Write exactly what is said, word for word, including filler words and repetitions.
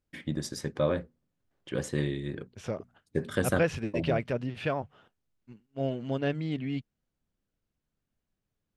puis de se séparer. Tu vois, c'est C'est ça. c'est très simple Après, c'est des pour moi. caractères différents. Mon, mon ami, lui,